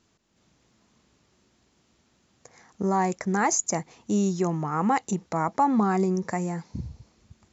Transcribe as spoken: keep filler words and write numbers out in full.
лайк настя и ее мама и папа маленькая